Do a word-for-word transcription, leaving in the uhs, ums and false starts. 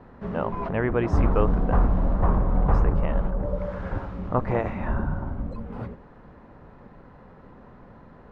No. Can everybody see both of them? Yes, they can. Okay.